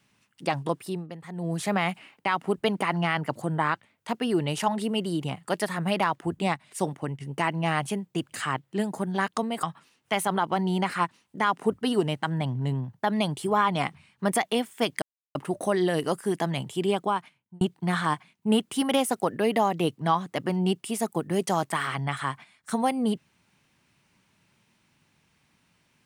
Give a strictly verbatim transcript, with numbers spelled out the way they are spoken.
อย่างตัวพิมพ์เป็นธนูใช่ไหมดาวพุธเป็นการงานกับคนรักถ้าไปอยู่ในช่องที่ไม่ดีเนี่ยก็จะทำให้ดาวพุธเนี่ยส่งผลถึงการงานเช่นติดขัดเรื่องคนรักก็ไม่อ๋อแต่สำหรับวันนี้นะคะดาวพุธไปอยู่ในตำแหน่งหนึ่งตำแหน่งที่ว่าเนี่ยมันจะเอฟเฟกต์กับทุกคนเลยก็คือตำแหน่งที่เรียกว่านิดนะคะนิดที่ไม่ได้สะกดด้วยดอเด็กเนาะแต่เป็นนิดที่สะกดด้วยจอจานนะคะคำว่านิด